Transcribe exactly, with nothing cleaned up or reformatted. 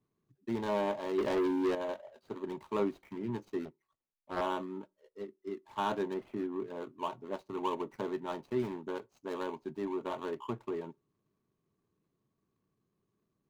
being a, a, a uh, sort of an enclosed community, um, it, it had an issue uh, like the rest of the world with COVID nineteen, but they were able to deal with that very quickly. And